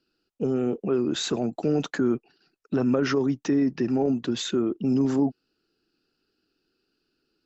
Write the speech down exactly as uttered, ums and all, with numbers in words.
on euh, se rend compte que la majorité des membres de ce nouveau